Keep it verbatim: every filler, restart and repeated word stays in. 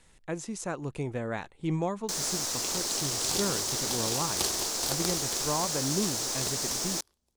As he sat looking thereat, he marveled to see that the heart seemed to stir as if it were alive, and began to throb and move as if it beat.